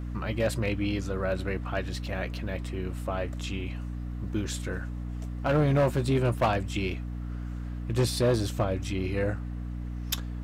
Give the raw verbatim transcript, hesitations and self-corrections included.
I guess maybe the Raspberry Pi just can't connect to five G booster. I don't even know if it's even five G. It just says it's five G here.